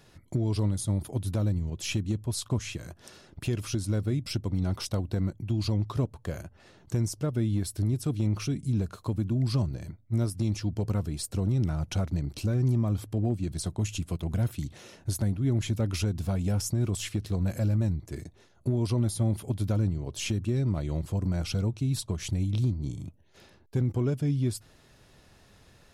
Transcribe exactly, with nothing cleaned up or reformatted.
Ułożone są w oddaleniu od siebie po skosie. Pierwszy z lewej przypomina kształtem dużą kropkę. Ten z prawej jest nieco większy i lekko wydłużony. Na zdjęciu po prawej stronie na czarnym tle, niemal w połowie wysokości fotografii, znajdują się także dwa jasne, rozświetlone elementy. Ułożone są w oddaleniu od siebie, mają formę szerokiej, skośnej linii. Ten po lewej jest